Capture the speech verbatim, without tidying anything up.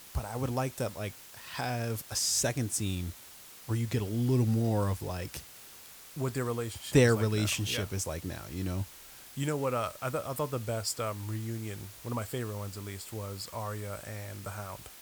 but I would like to like have a second scene where you get a little more of like what their relationship their is like relationship yeah. is like now, you know. You know what? Uh, I thought I thought the best um, reunion, one of my favorite ones at least, was Arya and the Hound.